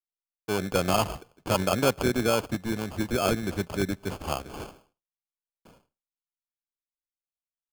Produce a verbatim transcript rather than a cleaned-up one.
Und danach kam ein anderer Zirkelgeist die Bühne und hielt die eigentliche Predigt des Tages.